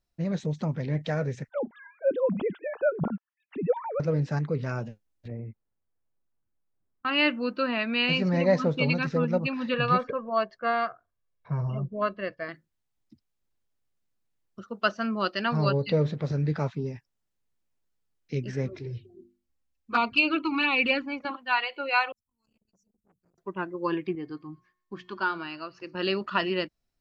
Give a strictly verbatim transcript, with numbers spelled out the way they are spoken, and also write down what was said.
नहीं, मैं सोचता हूँ पहले मैं क्या दे सकता हूँ, मतलब इंसान को याद रहे। हाँ यार वो तो है, मैं जैसे मैं इसलिए क्या वॉच सोचता हूँ लेने ना, का जैसे सोच रही मतलब थी, मुझे लगा गिफ्ट। उसको वॉच का हाँ शौक हाँ। बहुत रहता है, उसको पसंद बहुत है ना हाँ वो तो है, वॉचेस। उसे पसंद भी काफी है। Exactly exactly. बाकी अगर तुम्हें आइडियाज नहीं समझ आ रहे तो यार उसको उठा के क्वालिटी दे दो तुम, कुछ तो काम आएगा उसके, भले वो खाली रहता